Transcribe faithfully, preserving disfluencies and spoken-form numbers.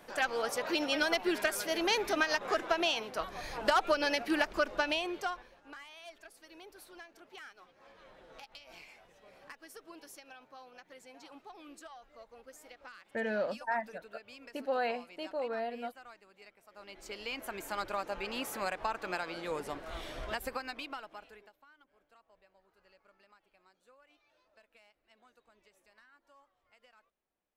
Travoce, quindi non è più il trasferimento ma l'accorpamento, dopo non è più l'accorpamento ma è il trasferimento su un altro piano. E, e, a questo punto sembra un po' una presa in giro, un po' un gioco con questi reparti. Però, io ho partorito due bimbe tipo sotto Covid, tipo la prima a Pesaro e devo dire che è stata un'eccellenza, mi sono trovata benissimo, il reparto è meraviglioso. La seconda bimba l'ho partorita a Fano, purtroppo abbiamo avuto delle problematiche maggiori perché è molto congestionato ed era